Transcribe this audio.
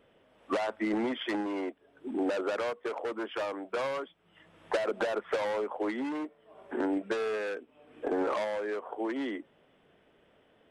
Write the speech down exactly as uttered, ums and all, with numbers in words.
وقتی میشنید نظرات خودش هم داشت. در درس آقای خویی به آقای خویی